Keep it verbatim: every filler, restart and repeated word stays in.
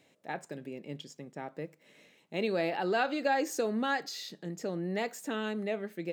That's going to be an interesting topic. Anyway, I love you guys so much. Until next time, never forget